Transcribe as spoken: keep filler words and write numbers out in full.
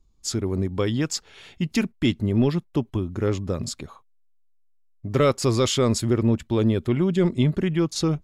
квалифицированный боец и терпеть не может тупых гражданских. Драться за шанс вернуть планету людям им придется